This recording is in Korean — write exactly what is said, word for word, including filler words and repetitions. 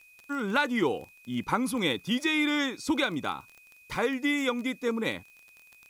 라디오, 이 방송의 디제이를 소개합니다. 달디 연기 때문에